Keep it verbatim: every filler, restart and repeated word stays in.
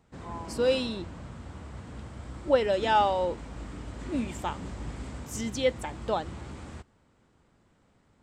所以为了要预防，直接斩断。